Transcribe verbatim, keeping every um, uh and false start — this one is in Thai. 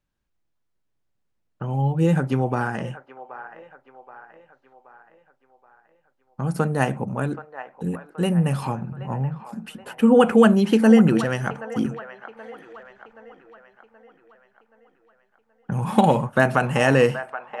อ๋อพี่เล่นพับจีโมบายอ๋อส่วนใหญ่ผมว่าเล่นในคอมอ๋อพี่ทุกวันทุกวันนี้พี่ก็เล่นอยู่ใช่ไหมครับพับจีโอ้โหแฟนฟันธุ์แท้เลย